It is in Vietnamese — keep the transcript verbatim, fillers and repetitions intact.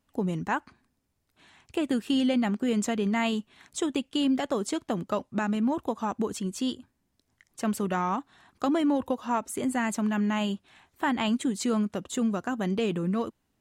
của miền Bắc. Kể từ khi lên nắm quyền cho đến nay, Chủ tịch Kim đã tổ chức tổng cộng ba mươi mốt cuộc họp Bộ Chính trị. Trong số đó, có mười một cuộc họp diễn ra trong năm nay, phản ánh chủ trương tập trung vào các vấn đề đối nội